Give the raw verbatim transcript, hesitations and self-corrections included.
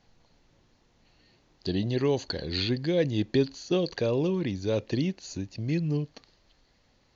тренировка сжигание пятьсот калорий за тридцать минут